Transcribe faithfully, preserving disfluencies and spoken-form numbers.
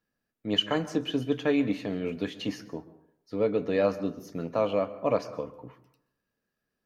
"Mieszkańcy przyzwyczaili się już do ścisku, złego dojazdu do cmentarza oraz korków."